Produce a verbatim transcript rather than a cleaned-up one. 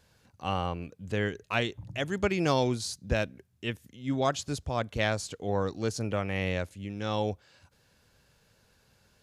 Um, there, I everybody knows that if you watch this podcast or listened on A A F, you know